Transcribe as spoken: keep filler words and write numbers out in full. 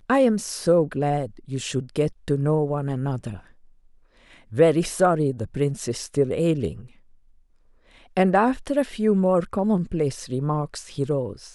I am so glad you should get to know one another. Very sorry the prince is still ailing." And after a few more commonplace remarks he rose.